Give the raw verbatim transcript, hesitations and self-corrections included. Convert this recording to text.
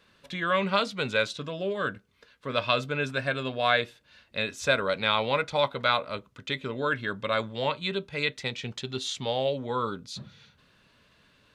to your own husbands as to the Lord. For the husband is the head of the wife, and et cetera. Now, I want to talk about a particular word here, but I want you to pay attention to the small words.